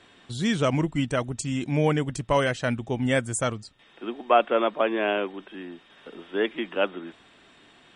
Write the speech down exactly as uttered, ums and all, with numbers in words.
Zvii zvamuri kuita kuti muone kuti pauya shanduko munyaya dzesarudzo? Tiri kubatana panyaya kuti Z E C igadziriswe